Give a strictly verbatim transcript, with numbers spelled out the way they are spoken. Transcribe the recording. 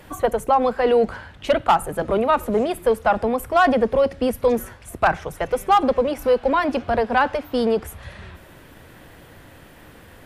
Святослав Михайлюк. Черкасець забронював собі місце у стартовому складі Детройт Пістонс. Спершу Святослав допоміг своїй команді переграти Фінікс.